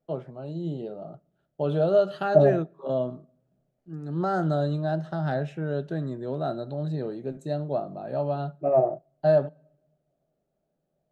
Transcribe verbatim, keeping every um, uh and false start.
有什么意义了。我觉得它这嗯个，嗯，慢呢，应该它还是对你浏览的东西有一个监管吧，要不然嗯。它也不